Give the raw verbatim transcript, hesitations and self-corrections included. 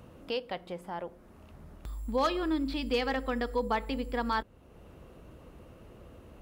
Cake cut చేశారు. OU నుంచి దేవరకొండకు బట్టి విక్రమార్క